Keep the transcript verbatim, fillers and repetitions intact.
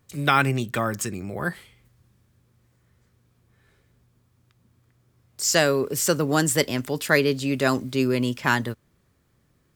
not any guards anymore. So, so the ones that infiltrated you don't do any kind of